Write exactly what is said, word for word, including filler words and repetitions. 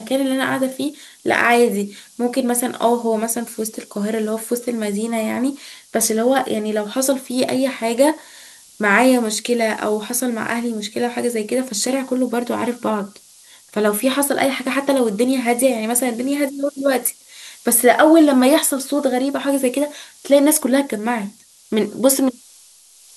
المكان اللي انا قاعده فيه لا عادي، ممكن مثلا اه هو مثلا في وسط القاهره، اللي هو في وسط المدينه يعني، بس اللي هو يعني لو حصل فيه اي حاجه، معايا مشكله او حصل مع اهلي مشكله او حاجه زي كده، فالشارع كله برضو عارف بعض. فلو في حصل اي حاجه، حتى لو الدنيا هاديه، يعني مثلا الدنيا هاديه أهو دلوقتي، بس اول لما يحصل صوت غريب او حاجه زي كده، تلاقي الناس كلها اتجمعت من بص من